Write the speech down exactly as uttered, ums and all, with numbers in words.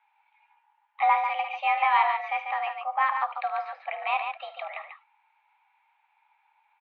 La selección de baloncesto de Cuba obtuvo su primer título.